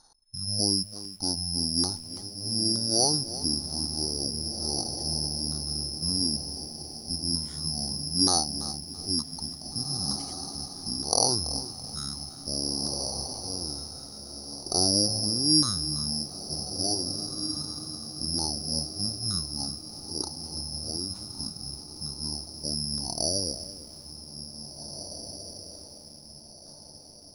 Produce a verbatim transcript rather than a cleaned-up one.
You might spend the rest of your life over there without doing anything new, because you're young and quick to finish, because I have been for a long time. I will marry you for money, and I will give you those pets and life that you deserve on your own.